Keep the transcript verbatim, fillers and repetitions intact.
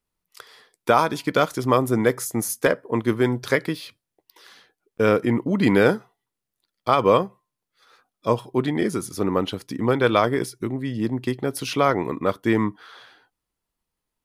Da hatte ich gedacht, jetzt machen sie den nächsten Step und gewinnen dreckig äh, in Udine. Aber auch Udinese ist so eine Mannschaft, die immer in der Lage ist, irgendwie jeden Gegner zu schlagen. Und nachdem